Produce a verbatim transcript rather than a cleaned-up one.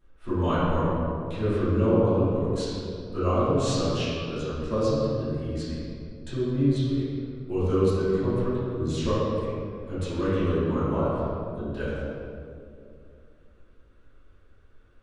For my part, care for no other books, but either such as are pleasant and easy to amuse me, or those that comfort and instruct me, and to regulate my life and death.